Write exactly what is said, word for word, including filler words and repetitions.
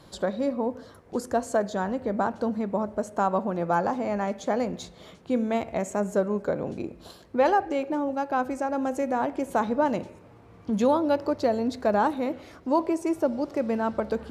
रहे हो उसका सच जानने के बाद तुम्हें बहुत पछतावा होने वाला है। एंड आई चैलेंज कि मैं ऐसा ज़रूर करूँगी। वेल अब देखना होगा काफ़ी ज़्यादा मज़ेदार कि साहिबा ने जो अंगद को चैलेंज करा है वो किसी सबूत के बिना पर तो